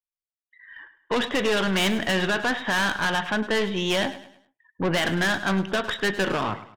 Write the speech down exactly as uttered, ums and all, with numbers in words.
Posteriorment es va passar a la fantasia moderna amb tocs de terror.